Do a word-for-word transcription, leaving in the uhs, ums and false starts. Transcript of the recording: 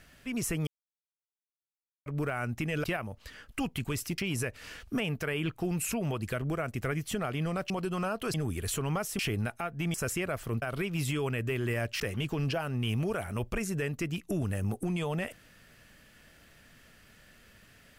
primi segnali carburanti nella chiamo tutti questi cise, mentre il consumo di carburanti tradizionali non ha modo donato a diminuire. Sono Massimo Cenna a Dimmi stasera affronta revisione delle A C E con Gianni Murano, presidente di U N E M, Unione